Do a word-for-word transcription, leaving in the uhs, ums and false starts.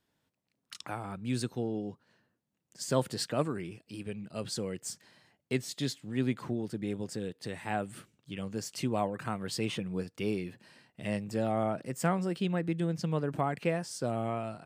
uh, musical self-discovery, even of sorts. It's just really cool to be able to to have, you know, this two-hour conversation with Dave. And uh, it sounds like he might be doing some other podcasts. Uh,